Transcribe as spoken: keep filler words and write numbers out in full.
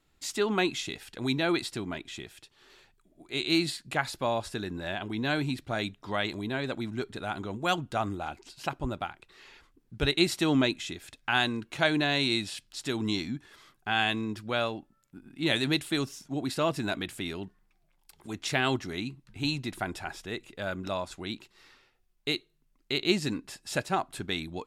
Still makeshift, and we know it's still makeshift. It is Gaspar still in there, and we know he's played great, and we know that we've looked at that and gone, well done, lad, slap on the back. But it is still makeshift, and Kone is still new, and, well, you know, the midfield, what we started in that midfield with Chowdhury, he did fantastic um, last week. It it isn't set up to be what